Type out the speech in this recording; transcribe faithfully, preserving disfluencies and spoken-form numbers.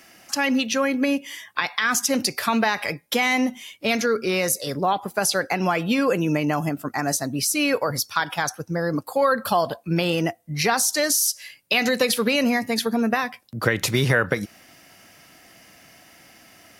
time he joined me. I asked him to come back again. Andrew is a law professor at N Y U, and you may know him from M S N B C or his podcast with Mary McCord called Main Justice. Andrew, thanks for being here. Thanks for coming back. Great to be here. But